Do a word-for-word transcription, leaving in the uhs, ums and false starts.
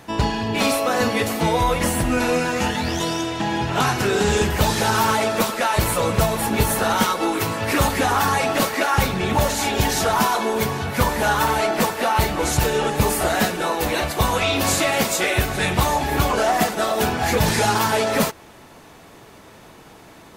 I spełnię twoje sny. A ty kochaj, kochaj, co noc mnie całuj. Kochaj, kochaj, miłości nie żałuj. Kochaj, kochaj, boż tylko ze mną. Ja twoim księciem, ty mą królewną. Kochaj, kochaj.